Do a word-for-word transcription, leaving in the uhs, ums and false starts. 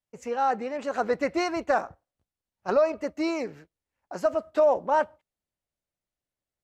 יצירה האדירים שלך, ותטיב איתה. הלא אם תטיב. עזוב אותו, מה